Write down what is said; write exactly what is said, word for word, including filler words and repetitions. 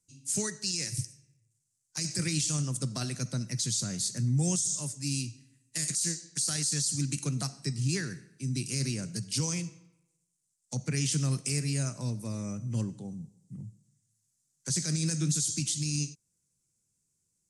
fortieth iteration of the Balikatan exercise, and most of the exercises will be conducted here in the area, the joint operational area of uh, NOLCOM. No? Kasi kanina dun sa speech ni